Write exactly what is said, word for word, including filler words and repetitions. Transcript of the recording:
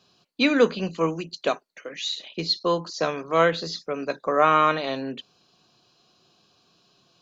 "You looking for witch doctors?" He spoke some verses from the Koran and